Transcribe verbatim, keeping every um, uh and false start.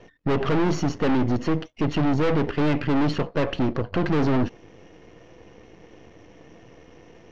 Les premiers systèmes éditiques utilisaient des préimprimés sur papier pour toutes les zones